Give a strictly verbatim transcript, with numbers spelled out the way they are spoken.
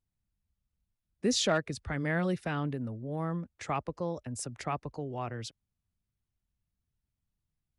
This shark is primarily found in the warm, tropical, and subtropical waters